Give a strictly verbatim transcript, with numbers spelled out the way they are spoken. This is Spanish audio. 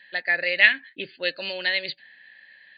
la carrera y fue como una de mis